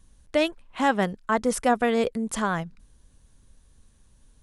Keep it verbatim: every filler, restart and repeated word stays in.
Thank heaven I discovered it in time.